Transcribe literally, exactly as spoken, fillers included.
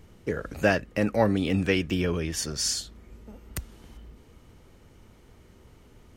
that an army invade the oasis.